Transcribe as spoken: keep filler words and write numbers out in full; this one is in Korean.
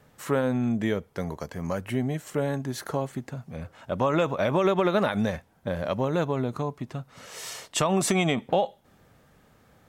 friend였던 것 같아요. My dreamy friend is coffee time. 네. 애벌레, 애벌레 벌레가 낫네. 네. 애벌레 벌레 커피 time. 정승희님, 어?